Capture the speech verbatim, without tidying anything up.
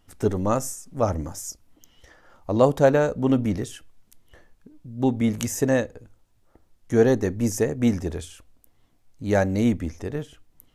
saptırmaz, varmaz. Allahu Teala bunu bilir. Bu bilgisine göre de bize bildirir. Yani neyi bildirir?